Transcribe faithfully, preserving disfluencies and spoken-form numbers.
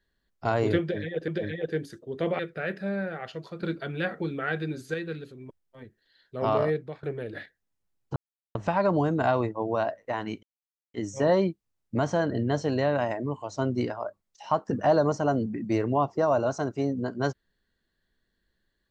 ايوه وتبدا هي تبدا هي تمسك، وطبعا بتاعتها عشان خاطر الاملاح والمعادن الزايده اللي في الميه لو اه. ميه بحر مالح. طب في حاجه مهمه قوي، هو يعني اه ازاي مثلا الناس اللي هي هيعملوا خرسان دي هو تتحط بآلة مثلا بي- بيرموها فيها، ولا مثلا في ن- ناس